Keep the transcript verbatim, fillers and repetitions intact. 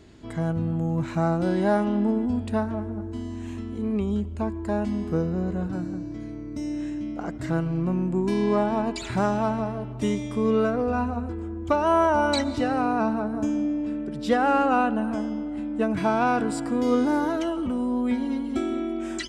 Kanmu hal yang mudah, ini takkan berat, takkan membuat hatiku lelah. Panjang perjalanan yang harus ku lalui,